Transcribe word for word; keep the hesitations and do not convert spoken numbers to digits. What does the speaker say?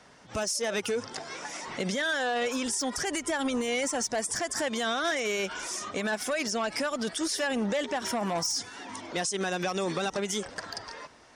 Passer avec eux? Eh bien, euh, ils sont très déterminés, ça se passe très très bien et, et ma foi, ils ont à cœur de tous faire une belle performance. Merci Madame Verneau, bon après-midi.